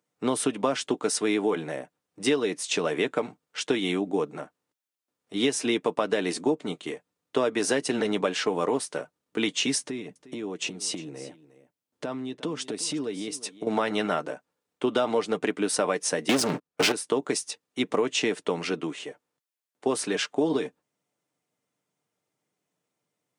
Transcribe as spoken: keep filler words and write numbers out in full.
Но судьба штука своевольная, делает с человеком, что ей угодно. Если и попадались гопники, то обязательно небольшого роста, плечистые и очень сильные. Там не то, что сила есть, ума не надо. Туда можно приплюсовать садизм, жестокость и прочее в том же духе. После школы